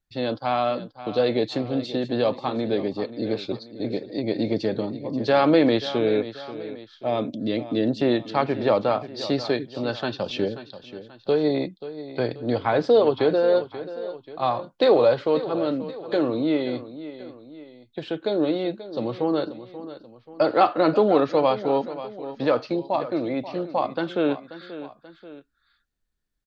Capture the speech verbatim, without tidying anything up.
现在他处在一个青春期比较叛逆的一个阶一个时一个一个一个阶段。我们家妹妹是啊、呃、年年纪差距比较大，七岁正在上小学，所以对女孩子我觉得啊对我来说她们更容易。就是更容易怎么说呢？怎么说呢？怎么说？呃，让让中国人说法说比较听话，更容易听话，但是但是但是。